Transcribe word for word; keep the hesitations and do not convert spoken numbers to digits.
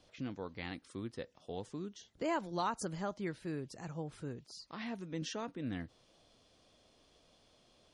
of organic foods at Whole Foods? They have lots of healthier foods at Whole Foods. I haven't been shopping there.